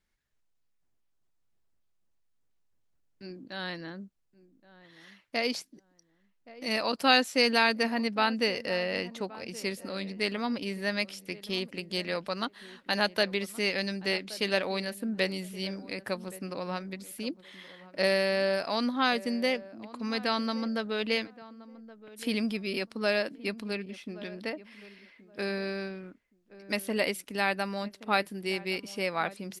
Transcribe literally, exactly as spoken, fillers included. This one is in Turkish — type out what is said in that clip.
Hı, aynen. Ya işte e, o tarz şeylerde hani ben de e, çok içerisinde oyuncu değilim ama izlemek işte keyifli geliyor bana. Hani hatta birisi önümde bir şeyler oynasın ben izleyeyim e, kafasında olan birisiyim. E, onun haricinde komedi anlamında böyle film gibi yapılara yapıları düşündüğümde e, mesela eskilerden Monty Python diye bir şey var film